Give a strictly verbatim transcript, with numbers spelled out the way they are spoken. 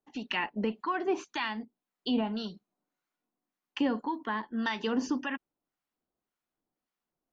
Geográfica de Kurdistán iraní, que ocupa mayor superficie.